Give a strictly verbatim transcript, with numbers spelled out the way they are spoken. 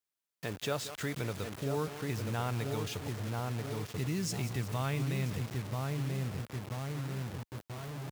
and just treatment of the poor is non-negotiable. It is a divine mandate.